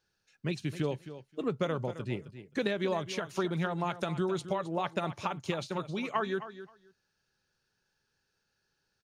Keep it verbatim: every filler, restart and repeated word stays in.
Makes me feel a little bit better about the team. Good to have you along. Chuck Freeman here on Locked On Brewers, part of the Locked On Podcast Network. We are your